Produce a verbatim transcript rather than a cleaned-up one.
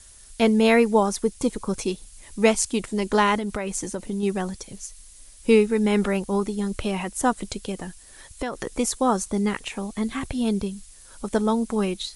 and Mary was, with difficulty, rescued from the glad embraces of her new relatives, who, remembering all the young pair had suffered together, felt that this was the natural and happy ending of the long voyage